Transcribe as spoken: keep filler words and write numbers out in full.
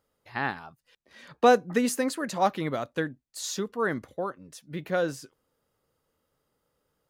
have. But these things we're talking about, they're super important because